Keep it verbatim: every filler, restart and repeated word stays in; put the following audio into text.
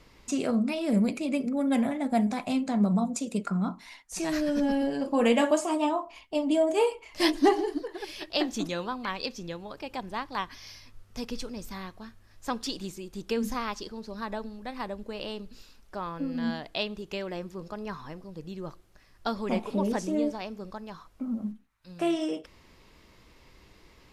Chị ở ngay ở Nguyễn Thị Định luôn, gần nữa là gần, tại em toàn bảo mong chị thì có, chứ hồi đấy đâu có xa nhau, em điêu thế. Em chỉ nhớ mang máng, em chỉ nhớ mỗi cái cảm giác là thấy cái chỗ này xa quá. Xong chị thì thì kêu xa, chị không xuống Hà Đông, đất Hà Đông quê em. Ừ. Còn uh, em thì kêu là em vướng con nhỏ, em không thể đi được. Ờ hồi Phải đấy cũng một thế phần hình như chứ. do em vướng con nhỏ. Ừ. Ừ. Cái